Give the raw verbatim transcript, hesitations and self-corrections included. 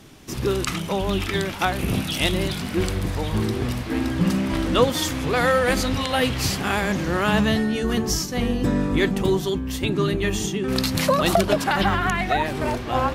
It's good for your heart and it's good for your brain. Those fluorescent lights are driving you insane. Your toes will tingle in your shoes when to the time they're alive.